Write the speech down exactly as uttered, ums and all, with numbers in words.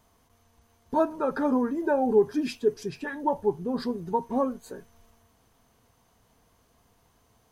"Panna Karolina uroczyście przysięgła, podnosząc dwa palce."